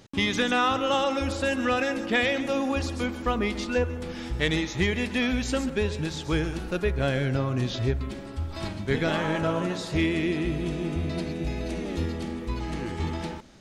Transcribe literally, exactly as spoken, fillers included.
He's an outlaw loose and running, came the whisper from each lip, and he's here to do some business with a big iron on his hip, big iron on his hip.